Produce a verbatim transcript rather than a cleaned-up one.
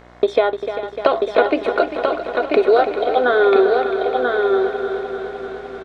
inisiatif, tapi juga di luar tenang, tenang.